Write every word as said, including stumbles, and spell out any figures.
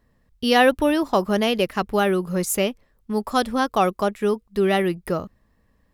ইয়াৰ উপৰিও সঘনাই দেখা পোৱা ৰোগ হৈছে মুখত হোৱা কৰ্কট ৰোগ দুৰাৰোগ্য